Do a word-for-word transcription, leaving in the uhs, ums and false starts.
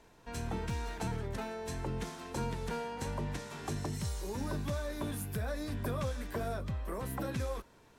Улыбаюсь, да и только, просто лег.